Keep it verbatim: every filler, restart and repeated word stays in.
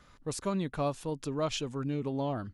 Raskolnikov felt a rush of renewed alarm.